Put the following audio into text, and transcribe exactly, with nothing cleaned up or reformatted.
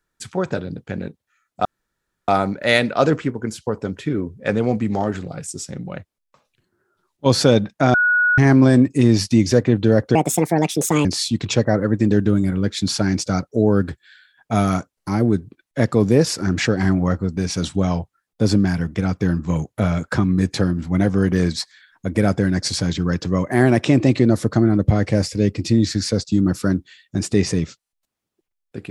support that independent. Um, and other people can support them too, and they won't be marginalized the same way. Well said. Uh, Hamlin is the executive director at the Center for Election Science. You can check out everything they're doing at election science dot org. Uh, I would echo this. I'm sure Aaron will echo this as well. Doesn't matter. Get out there and vote. Uh, come midterms, whenever it is, uh, get out there and exercise your right to vote. Aaron, I can't thank you enough for coming on the podcast today. Continued success to you, my friend, and stay safe.